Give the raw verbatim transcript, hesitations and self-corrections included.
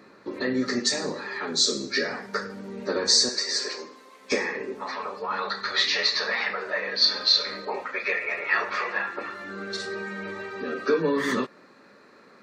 And you can tell Handsome Jack that I've sent his little gang off on a wild goose chase to the Himalayas, so he won't be getting any help from them. Now go on up.